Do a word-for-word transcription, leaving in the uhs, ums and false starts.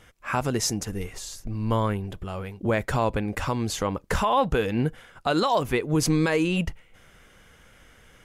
Have a listen to this. Mind-blowing. Where carbon comes from. Carbon, a lot of it was made